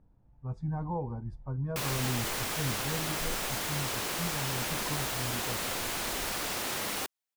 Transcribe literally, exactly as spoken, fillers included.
La sinagoga, risparmiata dalle distruzioni belliche, è stata costruita nella piccola comunità sarda.